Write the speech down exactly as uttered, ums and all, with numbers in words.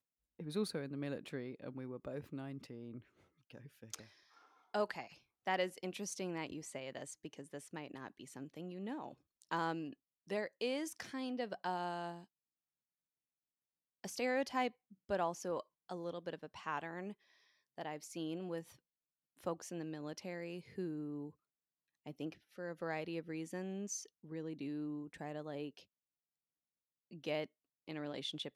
He was also in the military, and we were both nineteen. Go figure. Okay. That is interesting that you say this, because this might not be something you know. Um, there is kind of a, a stereotype, but also a little bit of a pattern that I've seen with folks in the military who, I think for a variety of reasons, really do try to like get in a relationship